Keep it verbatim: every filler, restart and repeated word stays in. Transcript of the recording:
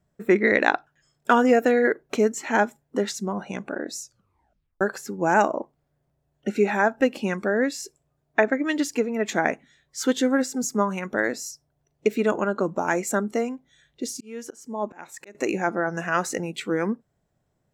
figure it out. All the other kids have their small hampers. Works well. If you have big hampers, I recommend just giving it a try. Switch over to some small hampers. If you don't want to go buy something, just use a small basket that you have around the house in each room.